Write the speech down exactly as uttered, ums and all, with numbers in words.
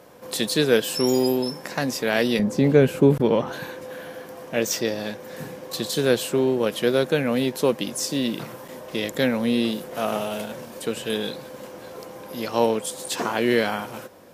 纸质的书看起来眼睛更舒服，而且纸质的书我觉得更容易做笔记，也更容易呃就是以后查阅啊